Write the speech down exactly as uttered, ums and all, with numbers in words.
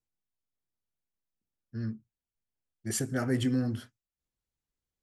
Hmm. Les sept merveilles du monde.